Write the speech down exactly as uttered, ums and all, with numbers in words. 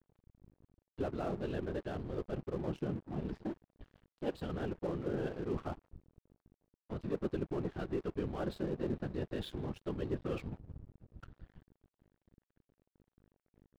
μπλα μπλα, δεν λέμε, δεν κάνουμε εδώ πέρα promotion, μάλιστα. Και έψαχνα λοιπόν ρούχα. Οτιδήποτε λοιπόν είχα δει το οποίο μου άρεσε δεν ήταν διαθέσιμο στο μέγεθός μου.